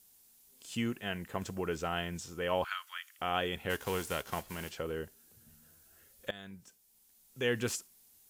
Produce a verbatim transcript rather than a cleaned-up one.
cute and comfortable designs. They all have like eye and hair colors that complement each other, and they're just